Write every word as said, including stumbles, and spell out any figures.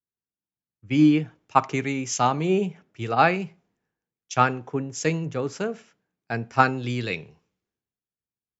V. Pakirisamy Pillai, Chan Khun Sing Joseph, and Tan Lee Leng.